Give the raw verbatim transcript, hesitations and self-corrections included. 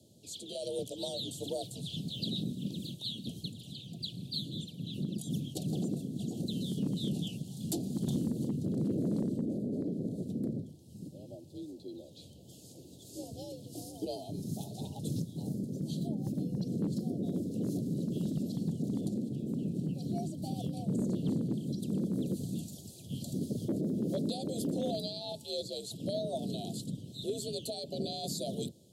Together with the Martin for breakfast. Well, I'm feeding too much. Yeah, no, you don't. No, I'm about out. Now, here's a bad news. What Debbie's pulling out is a sparrow nest. These are the type of nests that we